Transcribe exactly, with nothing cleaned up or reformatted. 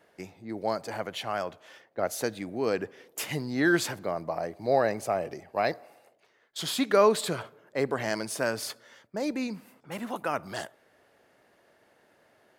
you want to have a child. God said you would. Ten years have gone by, more anxiety, right? So she goes to Abraham and says, maybe, maybe what God meant